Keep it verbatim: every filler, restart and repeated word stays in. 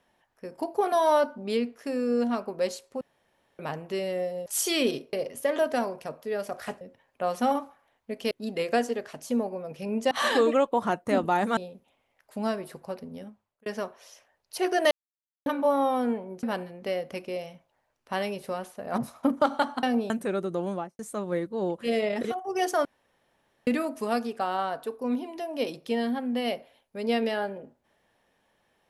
그 코코넛 밀크하고 메시포 만든 치 샐러드하고 곁들여서 같이 넣어서 이렇게 이 네 가지를 같이 먹으면 굉장히 그럴 것 같아요. 말만. 궁합이 좋거든요. 그래서 최근에 한번 봤는데 되게 반응이 좋았어요. 들어도 너무 맛있어 보이고. 네, 한국에서는 재료 구하기가 조금 힘든 게 있기는 한데 왜냐하면